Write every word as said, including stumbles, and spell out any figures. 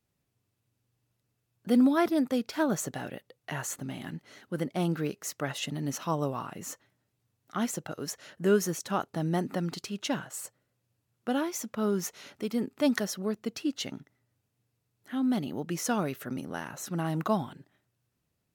"Then why didn't they tell us about it?" asked the man, with an angry expression in his hollow eyes. "I suppose those as taught them meant them to teach us. But I suppose they didn't think us worth the teaching. How many will be sorry for me, lass, when I am gone?"